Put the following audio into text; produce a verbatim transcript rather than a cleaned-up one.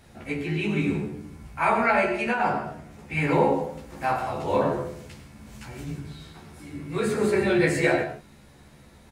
equilibrio, habrá equidad, pero da favor a ellos. Nuestro Señor decía,